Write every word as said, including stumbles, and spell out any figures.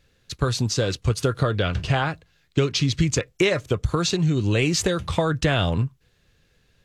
This person says, puts their card down. Cat, goat cheese pizza. If the person who lays their card down